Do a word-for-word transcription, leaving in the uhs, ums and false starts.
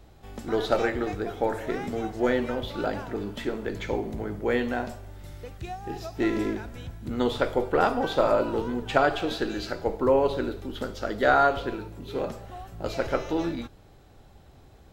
Los arreglos de Jorge muy buenos, la introducción del show muy buena. Este, nos acoplamos a los muchachos, se les acopló, se les puso a ensayar, se les puso a, a sacar todo. Y